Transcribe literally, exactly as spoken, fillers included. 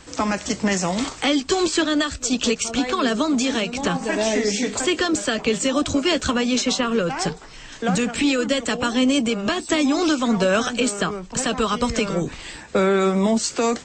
Dans ma petite maison. Elle tombe sur un article expliquant la vente directe. C'est comme ça qu'elle s'est retrouvée à travailler chez Charlotte. Depuis, Odette a parrainé des bataillons de vendeurs et ça, ça peut rapporter gros. Euh, mon stock